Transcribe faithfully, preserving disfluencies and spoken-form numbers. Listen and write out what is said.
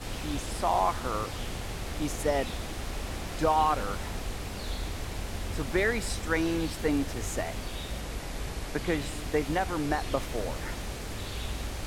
he saw her, he said, "Daughter." It's a very strange thing to say because they've never met before.